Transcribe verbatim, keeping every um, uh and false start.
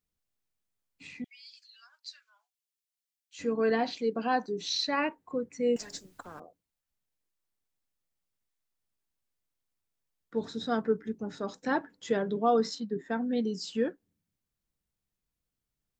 Puis lentement, tu relâches les bras de chaque côté de ton corps pour que ce soit un peu plus confortable. Tu as le droit aussi de fermer les yeux